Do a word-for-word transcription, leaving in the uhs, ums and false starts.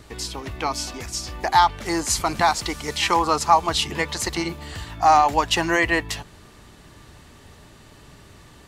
So it does, yes. The app is fantastic. It shows us how much electricity uh, was generated